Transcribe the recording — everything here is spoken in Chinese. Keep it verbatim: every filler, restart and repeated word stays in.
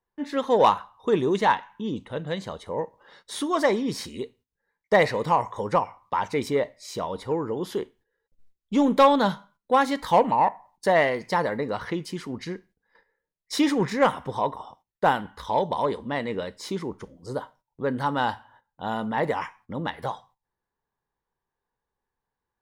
之后啊，会留下一团团小球，缩在一起，戴手套、口罩，把这些小球揉碎，用刀呢刮些桃毛，再加点那个黑漆树枝。漆树枝啊不好搞，但淘宝有卖那个漆树种子的，问他们呃买点能买到。